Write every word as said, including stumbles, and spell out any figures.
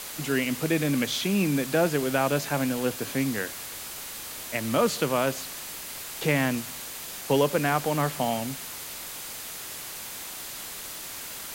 surgery and put it in a machine that does it without us having to lift a finger. And most of us can pull up an app on our phone,